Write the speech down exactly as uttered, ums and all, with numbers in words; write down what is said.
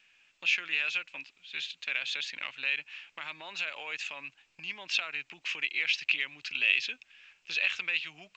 als Shirley Hazzard, want ze is in twintig zestien overleden. Maar haar man zei ooit van, niemand zou dit boek voor de eerste keer moeten lezen. Het is echt een beetje hoe